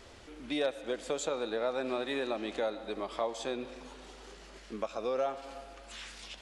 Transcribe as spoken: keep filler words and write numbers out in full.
Díaz Berzosa, delegada en Madrid de la Amical de Mauthausen. Embajadora.